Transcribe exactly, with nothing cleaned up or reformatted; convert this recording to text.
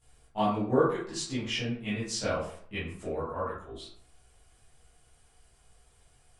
on the work of distinction in itself in four articles.